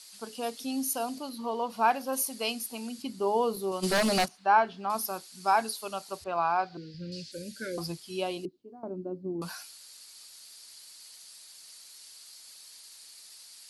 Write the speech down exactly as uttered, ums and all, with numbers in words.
Porque aqui em Santos rolou vários acidentes, tem muito idoso andando na cidade, nossa, vários foram atropelados, foi um caos aqui, e aí eles tiraram das ruas.